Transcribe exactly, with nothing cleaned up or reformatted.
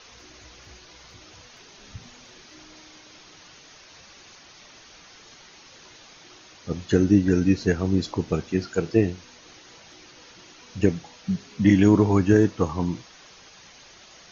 अब जल्दी जल्दी से हम इसको परचेज करते हैं। जब डिलीवर हो जाए तो हम